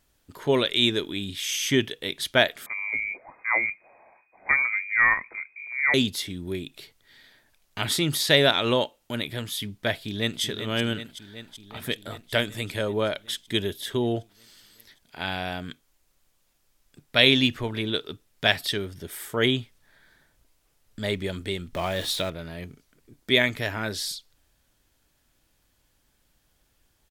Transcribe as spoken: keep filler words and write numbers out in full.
quality that we should expect. Way too weak. I seem to say that a lot when it comes to Becky Lynch at the moment. I, think, I don't think her work's good at all. Um, Bayley probably looked the better of the three. Maybe I'm being biased, I don't know. Bianca has